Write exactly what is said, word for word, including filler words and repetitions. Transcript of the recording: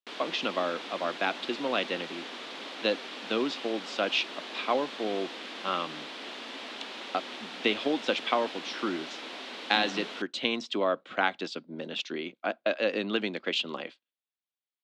function of our of our baptismal identity, that those hold such a powerful, um, uh, they hold such powerful truth as it pertains to our practice of ministry uh, uh, in living the Christian life.